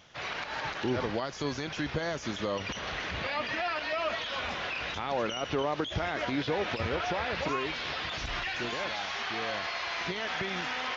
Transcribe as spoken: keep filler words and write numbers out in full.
Got to watch those entry passes, though. Howard out to Robert Pack. He's open. He'll try a three. Good yeah. yeah. Can't be